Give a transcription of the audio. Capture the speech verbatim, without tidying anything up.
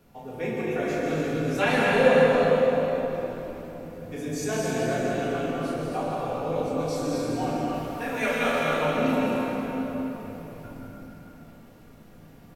The vapor pressure under the desired oil is at seven and so alcohol oil is much less than one. Then we have